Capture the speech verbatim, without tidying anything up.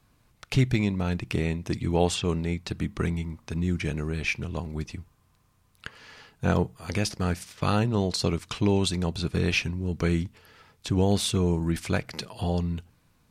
keeping in mind again that you also need to be bringing the new generation along with you. Now, I guess my final sort of closing observation will be to also reflect on